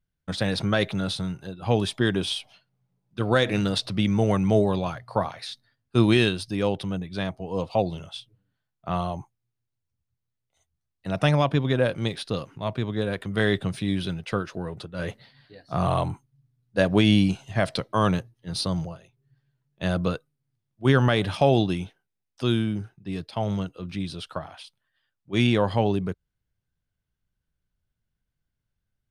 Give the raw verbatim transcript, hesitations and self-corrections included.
understand it's making us, and the Holy Spirit is directing us to be more and more like Christ, who is the ultimate example of holiness. Um, and I think a lot of people get that mixed up. A lot of people get that very confused in the church world today. Yes. Um, that we have to earn it in some way. Uh, but we are made holy through the atonement of Jesus Christ. We are holy because